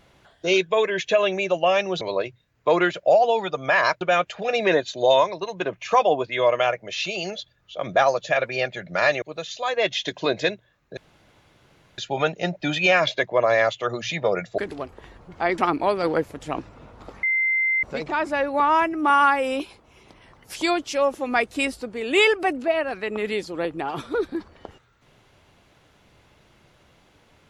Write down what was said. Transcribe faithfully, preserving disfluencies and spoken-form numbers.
The voters telling me the line was voters all over the map, about twenty minutes long, a little bit of trouble with the automatic machines. Some ballots had to be entered manually with a slight edge to Clinton. This woman enthusiastic when I asked her who she voted for. Good one. I come all the way for Trump. Thank because you. I want my future for my kids to be a little bit better than it is right now.